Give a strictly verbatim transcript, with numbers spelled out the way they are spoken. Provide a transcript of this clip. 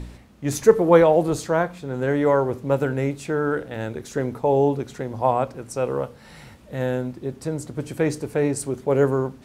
You strip away all distraction, and there you are with Mother Nature and extreme cold, extreme hot, et cetera. And it tends to put you face to face with whatever